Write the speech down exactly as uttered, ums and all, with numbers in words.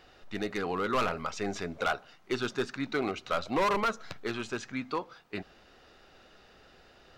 tiene que devolverlo al almacén central. Eso está escrito en nuestras normas, eso está escrito en